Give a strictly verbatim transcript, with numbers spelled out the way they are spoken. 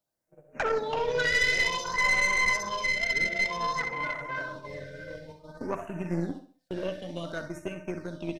waxtu julli ñi ci heure tombe bi cinq heures vingt-huit